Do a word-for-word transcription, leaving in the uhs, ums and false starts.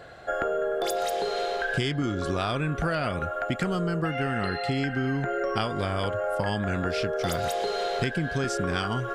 K B Oo's Loud and Proud. Become a member during our K B Oo Out Loud Fall Membership Drive, taking place now